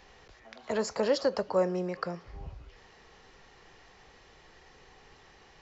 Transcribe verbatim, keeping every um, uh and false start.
расскажи что такое мимика